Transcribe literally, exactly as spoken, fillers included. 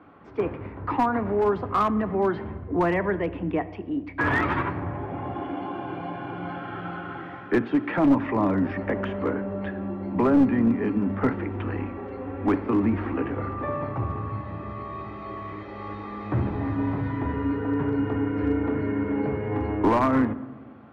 Carnivores, omnivores, whatever they can get to eat. It's a camouflage expert, blending in perfectly with the leaf litter. Large